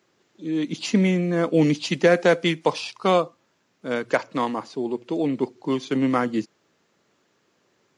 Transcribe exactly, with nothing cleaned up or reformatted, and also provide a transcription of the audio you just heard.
iki min on ikidə də bir başqa qətnaməsi olubdu, on doqquz Müməyiz.